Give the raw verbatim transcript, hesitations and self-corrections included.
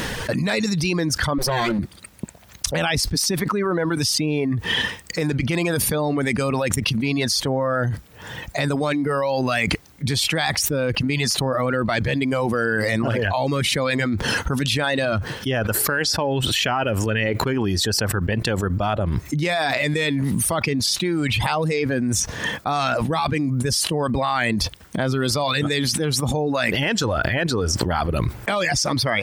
Night of the Demons comes on. And I specifically remember the scene in the beginning of the film where they go to like the convenience store and the one girl like distracts the convenience store owner by bending over and like oh, yeah. almost showing him her vagina. Yeah, the first whole shot of Linnea Quigley is just of her bent over bottom. Yeah, and then fucking stooge Hal Havens uh, robbing this store blind as a result. And there's there's the whole like Angela. Angela's robbing him. Oh yes, I'm sorry.